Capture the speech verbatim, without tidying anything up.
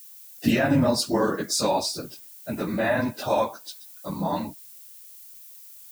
The animals were exhausted, and the man talked among